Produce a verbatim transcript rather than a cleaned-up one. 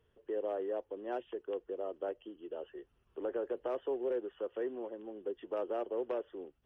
پیرا یا په میاشت کې پیرا دا کیږي داسې لکه که تاسو ګورئ د صفای مهمون د چې بازار ته وباسو